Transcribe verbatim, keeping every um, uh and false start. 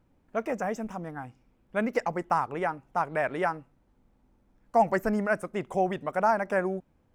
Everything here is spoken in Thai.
แล้วแกจะให้ฉันทำยังไงแล้วนี่แกเอาไปตากหรือยังตากแดดหรือยังกล่องไปรษณีย์มันอาจจะติดโควิดมาก็ได้นะแกรู้